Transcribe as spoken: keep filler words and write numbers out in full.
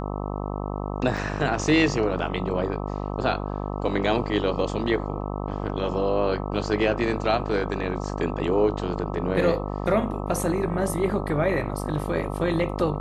Así, sí, bueno, también Joe Biden. O sea, convengamos que los dos son viejos. Los dos, no sé qué edad tienen Trump, debe tener setenta y ocho, setenta y nueve. Pero Trump va a salir más viejo que Biden. O sea, él fue, fue electo